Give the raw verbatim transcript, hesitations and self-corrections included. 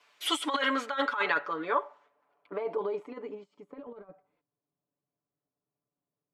susmalarımızdan kaynaklanıyor. Ve dolayısıyla da ilişkisel olarak